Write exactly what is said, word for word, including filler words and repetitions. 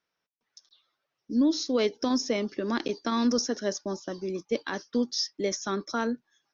Nous souhaitons simplement étendre cette responsabilité à toutes les centrales